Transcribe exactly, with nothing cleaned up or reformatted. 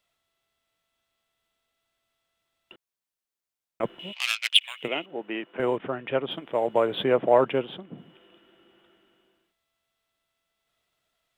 Up on our next marked event will be payload fairing jettison, followed by the C F R jettison.